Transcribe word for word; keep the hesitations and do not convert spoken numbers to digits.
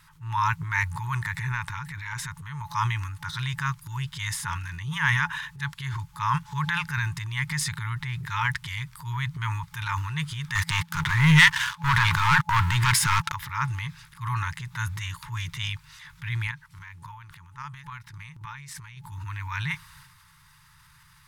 Mark McGowan का कहना था कि रियासत में मुकामी मुंतकली का कोई केस सामने नहीं आया, जबकि हुक्काम होटल करंतिनिया के सिक्योरिटी गार्ड के कोविड में मुब्तला होने की तहकीक कर रहे हैं। होटल गार्ड और दीगर सात अफराद में कोरोना की तस्दीक हुई थी। प्रीमियर मैकगोवन के मुताबिक पर्थ में बाईस मई को होने वाले